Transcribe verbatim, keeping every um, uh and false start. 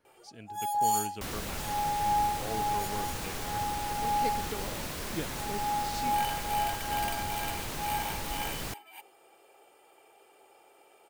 into the corners of her mouth and all of her work there. Or kick a door. Yeah. Like she...